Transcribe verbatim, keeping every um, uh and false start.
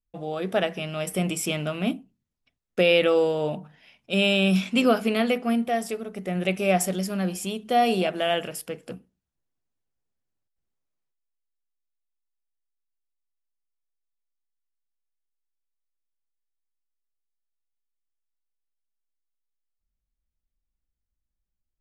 voy para que no estén diciéndome, pero eh, digo, a final de cuentas, yo creo que tendré que hacerles una visita y hablar al respecto.